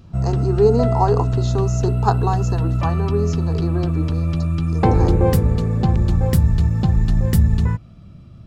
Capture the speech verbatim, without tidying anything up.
and Iranian oil officials said pipelines and refineries in the area remained intact.